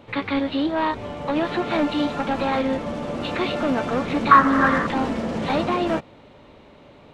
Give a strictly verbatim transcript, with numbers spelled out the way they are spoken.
かかる G は、およそ スリージー ほどである。しかしこのコースターに乗ると、最大ろく